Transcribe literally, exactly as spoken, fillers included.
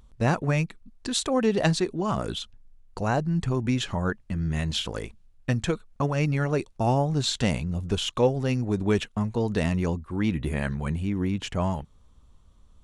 That wink, distorted as it was, gladdened Toby's heart immensely, and took away nearly all the sting of the scolding with which Uncle Daniel greeted him when he reached home.